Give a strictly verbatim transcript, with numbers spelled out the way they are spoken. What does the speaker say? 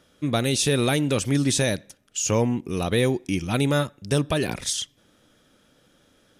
Va néixer l'any dos mil disset. Som la veu i l'ànima del Pallars.